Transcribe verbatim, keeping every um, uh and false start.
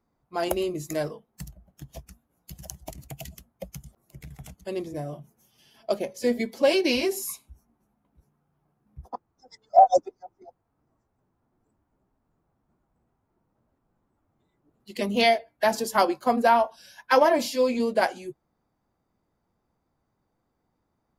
My name is Nello. My name is Nello. Okay, so if you play this, you can hear that's just how it comes out. I want to show you that you